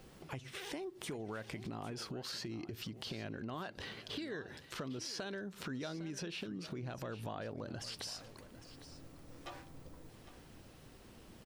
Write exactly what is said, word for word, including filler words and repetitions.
I think you'll recognize. We'll see if you can or not. Here, from the Center for Young Musicians, we have our violinists.